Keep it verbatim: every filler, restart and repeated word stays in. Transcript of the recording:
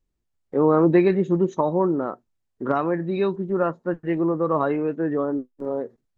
এবং আমি দেখেছি শুধু শহর না, গ্রামের দিকেও কিছু রাস্তা যেগুলো ধরো হাইওয়েতে জয়েন হয়,